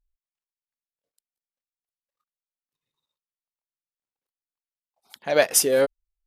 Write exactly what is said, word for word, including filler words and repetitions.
Eh beh, si è